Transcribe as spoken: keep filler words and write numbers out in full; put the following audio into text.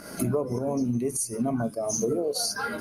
i Babuloni ndetse n amagambo yose